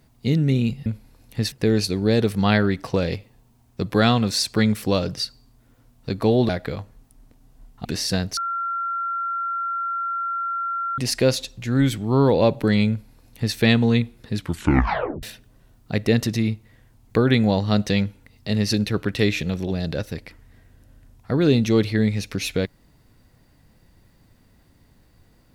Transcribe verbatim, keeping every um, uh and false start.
In me his, there is the red of miry clay, the brown of spring floods, the gold echo of his sense. We discussed Drew's rural upbringing, his family, his profession, identity, birding while hunting, and his interpretation of the land ethic. I really enjoyed hearing his perspective.